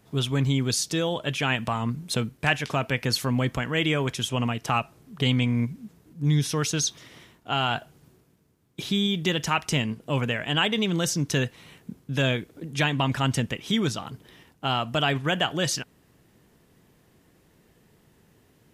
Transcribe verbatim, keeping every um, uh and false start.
was when he was still at Giant Bomb. So Patrick Klepek is from Waypoint Radio, which is one of my top gaming news sources. Uh, he did a top ten over there, and I didn't even listen to the Giant Bomb content that he was on, uh, but I read that list.